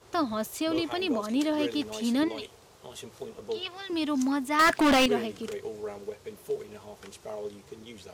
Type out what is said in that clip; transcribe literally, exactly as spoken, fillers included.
त हँस्यौली पनि भनिरहेकी थिइनन् नि, केवल मेरो मजाक उडाइरहेकी।